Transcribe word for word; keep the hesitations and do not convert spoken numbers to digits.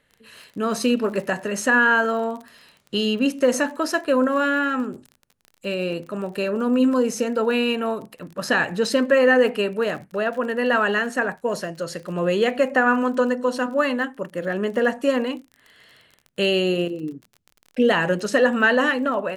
No, sí, porque está estresado. Y viste, esas cosas que uno va, eh, como que uno mismo diciendo, bueno, que- o sea, yo siempre era de que voy a, voy a poner en la balanza las cosas. Entonces, como veía que estaba un montón de cosas buenas, porque realmente las tiene, eh, claro, entonces las malas, ay, no, bueno.